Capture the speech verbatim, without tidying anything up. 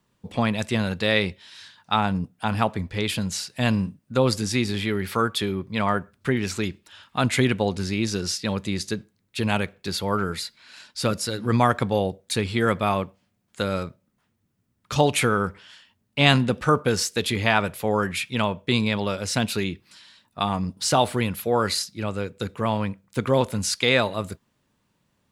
point at the end of the day on on helping patients. And those diseases you refer to, you know, are previously untreatable diseases, you know, with these de- genetic disorders. So it's uh, remarkable to hear about the culture and the purpose that you have at Forge, you know, being able to essentially um, self-reinforce, you know, the the growing, the growth and scale of the